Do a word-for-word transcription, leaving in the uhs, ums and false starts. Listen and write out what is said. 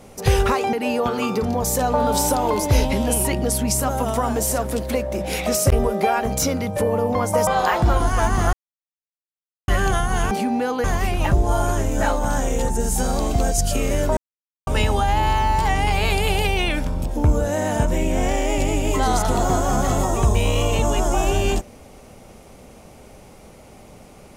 Or lead to more selling of souls. And the sickness we suffer from is self-inflicted. This ain't what God intended for the ones that's I come from humility. And why is there so much killing? Me where, where the angels go.